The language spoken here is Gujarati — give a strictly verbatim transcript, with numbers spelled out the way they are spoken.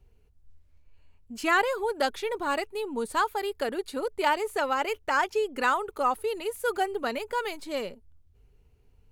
જ્યારે હું દક્ષિણ ભારતની મુસાફરી કરું છું ત્યારે સવારે તાજી ગ્રાઉન્ડ કોફીની સુગંધ મને ગમે છે.